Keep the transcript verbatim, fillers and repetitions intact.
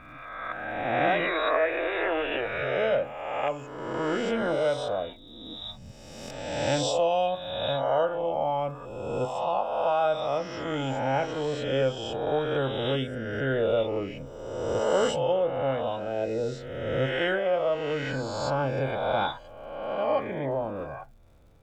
I was reading your website and saw an article on the top five untruths naturalists give to support their belief in the theory of evolution. The first bullet point on that is the theory of evolution is a scientific fact. Now, what can be wrong with that?